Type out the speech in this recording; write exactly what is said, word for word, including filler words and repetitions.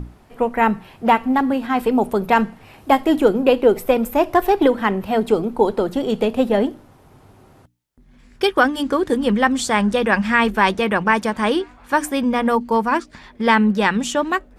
microgram đạt năm mươi hai phẩy một phần trăm, đạt tiêu chuẩn để được xem xét cấp phép lưu hành theo chuẩn của Tổ chức Y tế Thế giới. Kết quả nghiên cứu thử nghiệm lâm sàng giai đoạn hai và giai đoạn ba cho thấy vaccine Nanocovax làm giảm số mắc